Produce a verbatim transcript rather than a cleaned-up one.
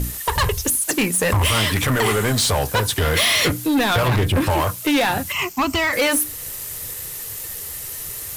Just tease it. All right, you come in with an insult. That's good. No. That'll get you far. Yeah. Well, there is